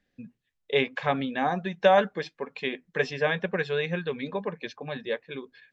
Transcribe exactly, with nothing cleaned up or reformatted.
eh, caminando y tal, pues porque precisamente por eso dije el domingo, porque es como el día que lo